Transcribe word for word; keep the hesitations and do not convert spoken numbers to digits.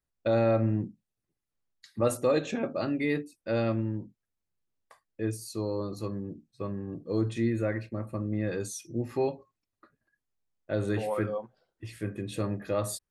Ähm, was Deutschrap angeht, ähm, ist so, so ein, so ein O G, sag ich mal, von mir, ist UFO. Also ich Boah, finde, ja. ich finde den schon krass.